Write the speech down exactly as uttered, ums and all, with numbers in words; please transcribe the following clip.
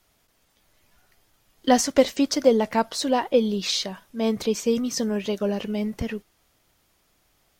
La superficie della capsula è liscia, mentre i semi sono regolarmente rugosi.